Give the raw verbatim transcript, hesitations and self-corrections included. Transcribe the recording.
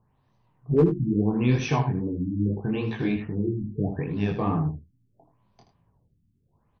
Great Wall near shopping mall mark an increase in reading traffic nearby.